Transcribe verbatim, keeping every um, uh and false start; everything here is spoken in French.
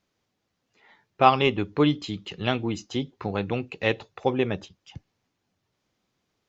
Parler de politique linguistique pourrait donc être problématique.